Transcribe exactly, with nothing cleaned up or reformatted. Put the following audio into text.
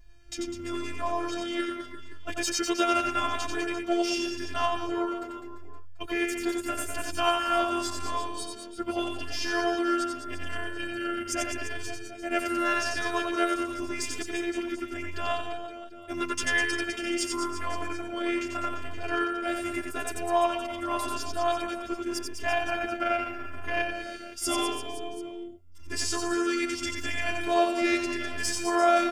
Two million dollars a year. Like this trickle down economics bullshit did not work. Okay, it's because that's, that's not how this goes. They're beholden to shareholders and their, and their executives. And after that, they're like whatever the least can be able to get the thing done. And libertarians are the case for no minimum wage. I don't think better. I think if that's moronic, and you're also just not going to put this cat back in the bag. Okay? So, this is a really interesting thing, and I love the idea. This is where I